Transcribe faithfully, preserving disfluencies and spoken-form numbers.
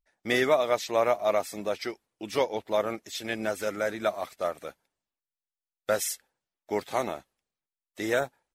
meyvə ağacları arasındakı uca otların içini nəzərləri ilə axtardı. Bəs qurd hanı? Deyə